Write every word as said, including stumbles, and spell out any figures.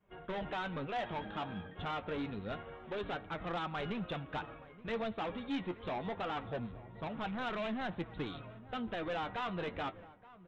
โครงการเหมืองแร่ทองคำชาตรีเหนือบริษัทอัคราไมนิ่งจำกัดในวันเสาร์ที่ยี่สิบสองมกราคมสองพันห้าร้อยห้าสิบสี่ตั้งแต่เวลา เก้านาฬิกา